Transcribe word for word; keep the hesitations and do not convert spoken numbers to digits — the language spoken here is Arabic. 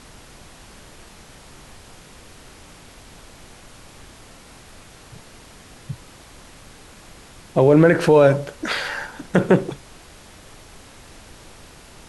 هو الملك فؤاد.